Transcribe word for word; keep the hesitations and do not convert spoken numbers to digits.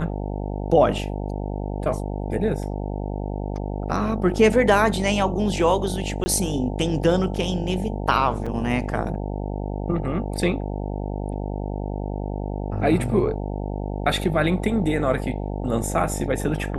Pode. Então, beleza. Ah, porque é verdade, né? Em alguns jogos, do tipo assim, tem dano que é inevitável, né, cara? Uhum, sim. Aí, tipo, acho que vale entender na hora que lançar se vai ser do tipo,